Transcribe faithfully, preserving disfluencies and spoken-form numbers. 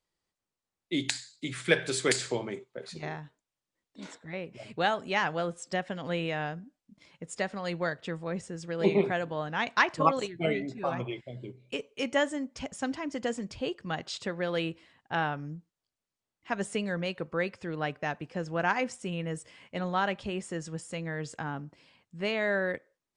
he he flipped a switch for me, basically. Yeah, that's great. Well, yeah, well, it's definitely uh, it's definitely worked. Your voice is really incredible, and I I totally agree too. I, Thank you. It it doesn't t- sometimes it doesn't take much to really um, have a singer make a breakthrough like that, because what I've seen is in a lot of cases with singers, um, they're